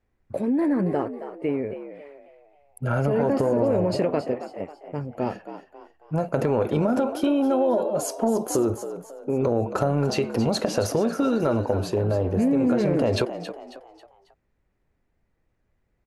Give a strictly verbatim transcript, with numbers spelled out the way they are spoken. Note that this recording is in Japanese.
こんななんだっていう、なるほそれがすごい面白かったど。ですね。なんか、なんかでも今時のスポーツの感じってもしかしたらそういう風なのかもしれないでうすね。昔みたいにちょん、